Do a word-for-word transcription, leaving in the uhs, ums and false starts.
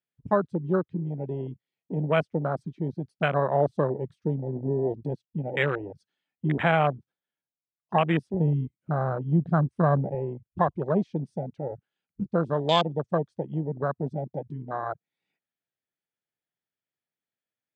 parts of your community in Western Massachusetts that are also extremely rural, you know, areas. You have, obviously, uh, you come from a population center, but there's a lot of the folks that you would represent that do not.